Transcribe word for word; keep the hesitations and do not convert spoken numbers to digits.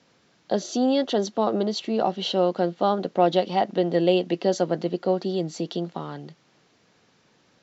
A senior Transport Ministry official confirmed the project had been delayed because of A difficulty in seeking fund